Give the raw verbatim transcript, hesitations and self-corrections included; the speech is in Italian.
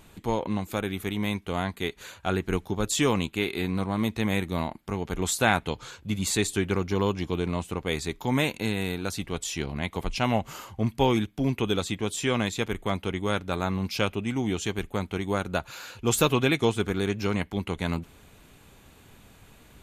può non fare riferimento anche alle preoccupazioni che eh, normalmente emergono proprio per lo stato di dissesto idrogeologico del nostro paese. Com'è eh, la situazione? Ecco, facciamo un po' il punto della situazione sia per quanto riguarda l'annunciato diluvio, sia per quanto riguarda lo stato delle cose per le regioni appunto che hanno